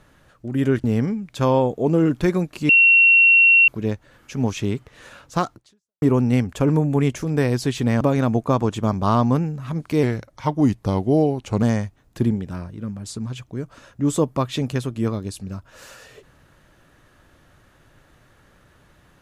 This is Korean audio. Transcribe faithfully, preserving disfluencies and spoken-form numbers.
우리를님, 저 오늘 퇴근길 꿀의 추모식. 사칠삼일오님, 젊은 분이 추운데 애쓰시네요. 방이나 못 가보지만 마음은 함께 하고 있다고 전해드립니다. 이런 말씀하셨고요. 뉴스 언박싱 계속 이어가겠습니다.